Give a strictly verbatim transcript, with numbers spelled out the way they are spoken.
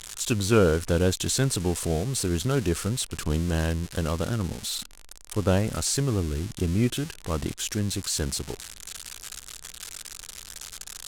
Just observe that as to sensible forms there is no difference between man and other animals, for they are similarly immuted by the extrinsic sensible.